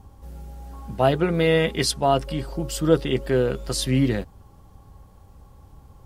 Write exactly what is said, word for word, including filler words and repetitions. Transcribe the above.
Bible में इस बात की खूबसूरत एक तस्वीर है।